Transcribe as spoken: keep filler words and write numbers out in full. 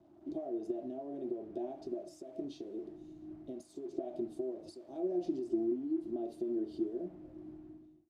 part is that now we're going to go back to that second shape and switch back and forth. So I would actually just leave my finger here